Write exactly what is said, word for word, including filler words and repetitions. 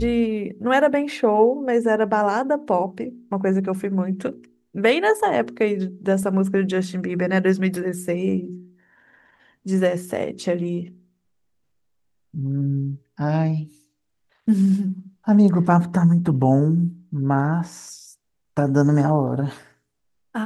de. Não era bem show, mas era balada pop, uma coisa que eu fui muito. Bem nessa época aí dessa música do Justin Bieber, né? dois mil e dezesseis, dezessete ali. Hum, ai, amigo, o papo tá muito bom, mas tá dando minha hora.